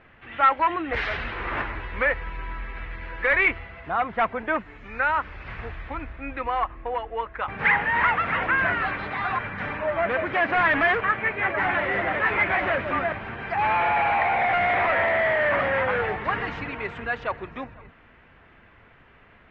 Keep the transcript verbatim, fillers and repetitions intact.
Zago min mai gari. Me? Gari? Na'am Shakunduf. Na kun tsindima hawa uwarka. Me kuke so ai mai? Wannan shiri mai suna Shakunduf